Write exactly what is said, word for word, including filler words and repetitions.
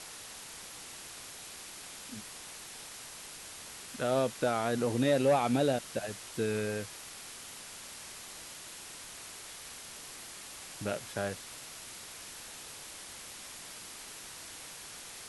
اه، بتاع الاغنيه اللي هو عملها بتاعت آه، لا مش عارف.